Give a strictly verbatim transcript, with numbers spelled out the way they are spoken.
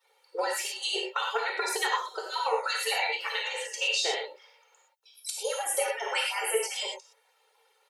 Was he one hundred percent off the go, or was there any kind of hesitation? He was definitely hesitant.